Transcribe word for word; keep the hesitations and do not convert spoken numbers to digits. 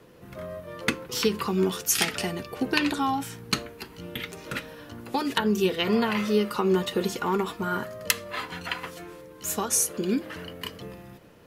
Hier kommen noch zwei kleine Kugeln drauf. Und an die Ränder hier kommen natürlich auch noch mal Pfosten.